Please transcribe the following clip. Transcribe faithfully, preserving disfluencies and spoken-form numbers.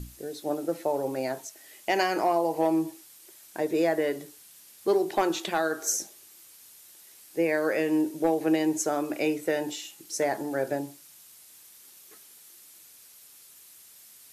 There's one of the photo mats. And on all of them, I've added little punched hearts there and woven in some eighth inch satin ribbon.